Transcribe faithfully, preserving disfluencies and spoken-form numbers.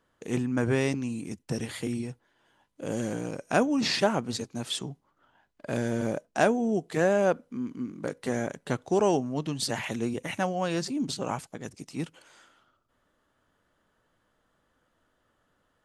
المباني التاريخية، آه، أو الشعب ذات نفسه، آه، أو ك م- ك كقرى ومدن ساحلية. احنا مميزين بصراحة في حاجات كتير.